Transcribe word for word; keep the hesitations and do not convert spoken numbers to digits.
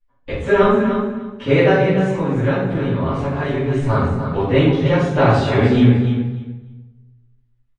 閲覧、ケーダイエスコングランプリの浅香由美さん、お天気キャスター就任。